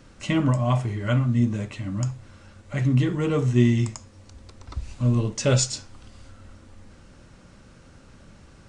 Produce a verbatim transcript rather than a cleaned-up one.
camera off of here. I don't need that camera. I can get rid of the my little test